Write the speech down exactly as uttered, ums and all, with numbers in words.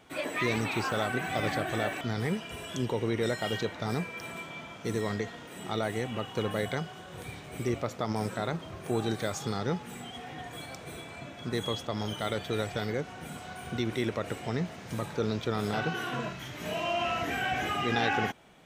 ఇవన్నీ చూసారా అప్పుడు కథ చెప్పలేకపోతున్నాను. ఇంకొక వీడియోలో కథ చెప్తాను. ఇదిగోండి అలాగే భక్తులు బయట దీపస్తంభం కాడ పూజలు చేస్తున్నారు. దీపస్తంభం కాడ చూడటానికి దివిటీలు పట్టుకొని భక్తుల నుంచి ఉన్నారు. వినాయకుని